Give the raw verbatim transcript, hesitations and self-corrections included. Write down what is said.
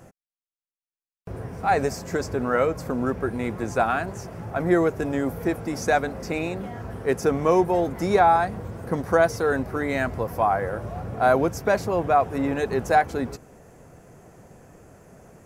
Hi, this is Tristan Rhodes from Rupert Neve Designs. I'm here with the new fifty seventeen. It's a mobile D I, compressor, and preamplifier. Uh, what's special about the unit, it's actually